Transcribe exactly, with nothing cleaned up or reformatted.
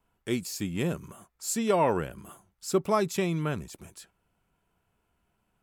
H C M, C R M, Supply Chain Management.